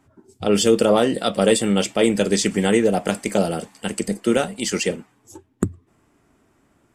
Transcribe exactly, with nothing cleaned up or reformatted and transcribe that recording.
El seu treball apareix en un espai interdisciplinari de la pràctica de l'art, l'arquitectura i social.